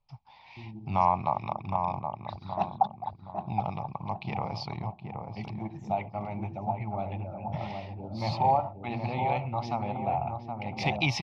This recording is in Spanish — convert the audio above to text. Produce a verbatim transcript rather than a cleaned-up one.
No, no, no, no, no, no, no, no, no, no, no, no, no quiero eso yo, quiero eso yo. Exactamente, estamos iguales, estamos iguales. Mejor, pues yo creo que es no saber nada. Que Sí, queda. y